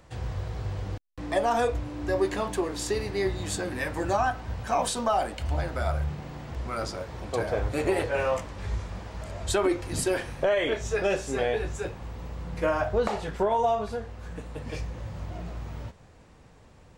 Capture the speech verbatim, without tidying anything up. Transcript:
And I hope that we come to a city near you soon. And if we're not, call somebody, complain about it. What did I say? Hometown. So we, so hey, it's a, listen, man. It's a, cut. Was it your parole officer?